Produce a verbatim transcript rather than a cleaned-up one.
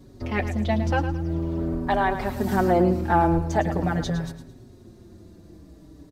Carrot Syngenta. And I'm Catherine Hanlon, um, Technical Manager.